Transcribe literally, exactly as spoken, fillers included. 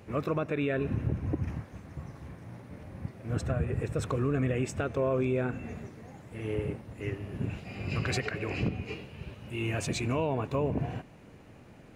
En otro material, no está, estas columnas, mira, ahí está todavía eh, el, lo que se cayó y asesinó o mató